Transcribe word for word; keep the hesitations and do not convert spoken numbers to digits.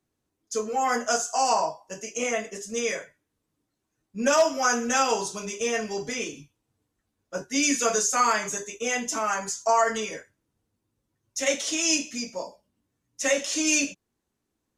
to warn us all that the end is near. No one knows when the end will be, but these are the signs that the end times are near. Take heed, people. Take heed.